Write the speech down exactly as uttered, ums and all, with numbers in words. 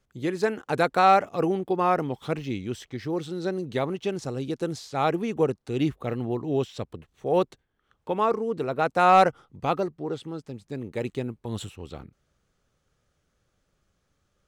ییٚلہِ زن اداکار ارون کمار مکھرجی، یُس کشور سٕنٛزن گٮ۪ونہٕ چن صلٲحیتن ساروٕے گۅڈٕ تعریف کرن وول اوس، سپُد فوت، کمار روٗد لگاتار بھاگلپورس منٛز تٔمۍ سٕنٛدٮ۪ن گرِکٮ۪ن پٲنسہٕ سوزان۔